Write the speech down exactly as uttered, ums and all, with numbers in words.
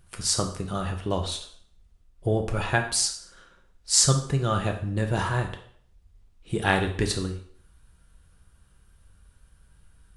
for something I have lost, or perhaps something I have never had," he added bitterly.